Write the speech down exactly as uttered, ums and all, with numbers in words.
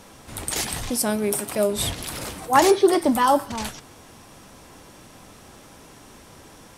He's hungry for kills. Why didn't you get the battle pass?